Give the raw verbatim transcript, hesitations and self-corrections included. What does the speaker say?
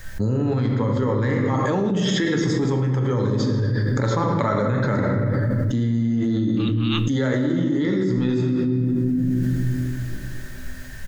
muito a violência. É onde chega essas coisas, aumenta a violência. Cara, isso é uma praga, né, cara? E, uhum. e aí eles mesmos